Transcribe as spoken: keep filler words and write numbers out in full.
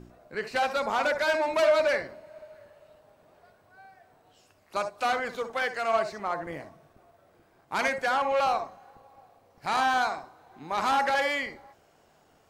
रिक्षाचं भाडं काय मुंबईमध्ये सत्तावीस रुपये करावं अशी मागणी आहे आणि त्यामुळं हा महागाई